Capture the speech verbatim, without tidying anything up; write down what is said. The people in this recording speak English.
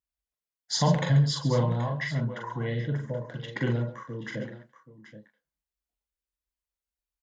Some camps were large and created for a particular project.